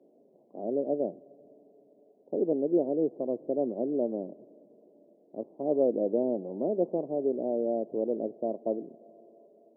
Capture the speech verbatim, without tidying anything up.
على الأذان. طيب النبي عليه الصلاة والسلام علم أصحاب الأذان وما ذكر هذه الآيات ولا الأذكار قبل،